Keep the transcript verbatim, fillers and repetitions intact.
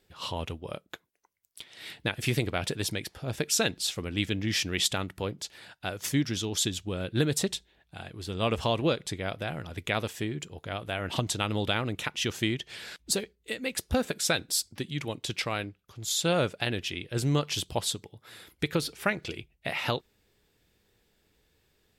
harder work. Now, if you think about it, this makes perfect sense from a evolutionary standpoint. Uh, food resources were limited. Uh, it was a lot of hard work to go out there and either gather food or go out there and hunt an animal down and catch your food. So it makes perfect sense that you'd want to try and conserve energy as much as possible because, frankly, it helps